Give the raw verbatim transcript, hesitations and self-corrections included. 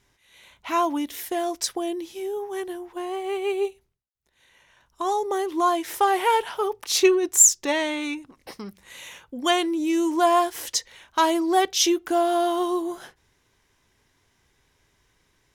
how it felt when you went away. All my life I had hoped you would stay. When you left, I let you go.